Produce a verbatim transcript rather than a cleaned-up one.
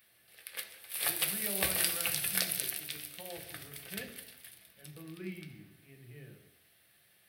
realign around Jesus, it was called to repent and believe in him.